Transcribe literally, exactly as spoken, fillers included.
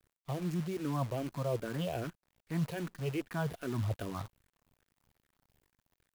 ᱟᱢ ᱡᱩᱫᱤ ᱱᱚᱣᱟ ᱵᱟᱢ ᱠᱚᱨᱟᱣ ᱫᱟᱲᱮᱭᱟᱜᱼᱟ, ᱮᱱᱠᱷᱟᱱ ᱠᱨᱮᱰᱤᱴ ᱠᱟᱨᱰ ᱟᱞᱚᱢ ᱦᱟᱛᱟᱣᱟ ᱾